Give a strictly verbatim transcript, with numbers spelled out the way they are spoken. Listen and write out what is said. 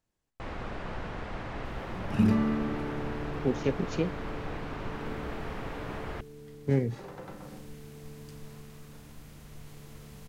पूछिए पूछिए। हम्म